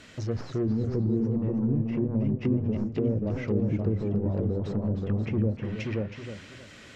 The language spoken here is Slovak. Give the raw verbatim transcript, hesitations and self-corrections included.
Zase nepodmieneme ničím, ničím, vašou bytosťou alebo osobnosťou. Čiže, čiže